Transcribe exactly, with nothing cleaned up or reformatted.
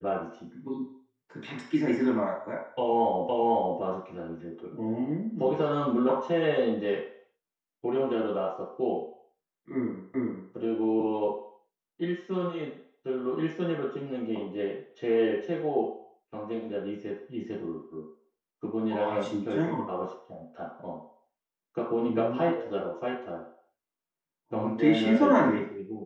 라디티비. 뭐, 그 바둑 기사 이색을 말하는 거야? 어, 어, 바둑 기사 이색을. 음, 거기서는 물론 최 이제 고령자로 나왔었고, 음, 음, 그리고 일 순위들로, 일 순위로 찍는 게 이제 제일 최고 경쟁자로 이세, 이세돌. 아, 그분이랑은 진짜? 결승에 가고 싶지 않다. 어. 그러니까 보니까 음, 파이터더라고, 파이터야. 어, 되게 경쟁을 신선하네. 애초에 즐기고,